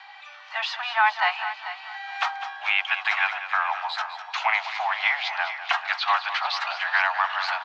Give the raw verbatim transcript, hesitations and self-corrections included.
They're sweet, aren't they? We've been together for almost twenty-four years now. It's hard to trust that you're going to represent